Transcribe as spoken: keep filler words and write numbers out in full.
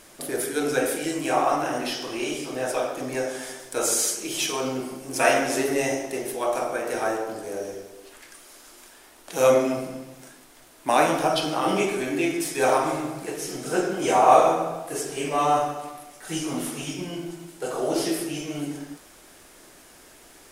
Wir führen seit vielen Jahren ein Gespräch und er sagte mir, dass ich schon in seinem Sinne den Vortrag heute halten werde. Ähm, Marion hat schon angekündigt, wir haben jetzt im dritten Jahr das Thema Krieg und Frieden, der große Frieden,